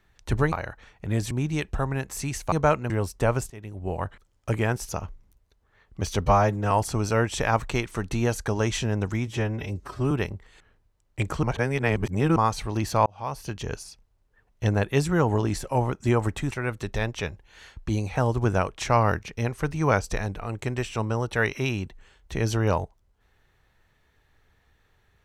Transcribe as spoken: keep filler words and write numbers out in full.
to bring fire and his immediate permanent ceasefire about Israel's devastating war against Gaza. Mister Biden also was urged to advocate for de-escalation in the region, including including Hamas release all hostages, and that Israel release over the over two-thirds of detention being held without charge, and for the U S to end unconditional military aid to Israel.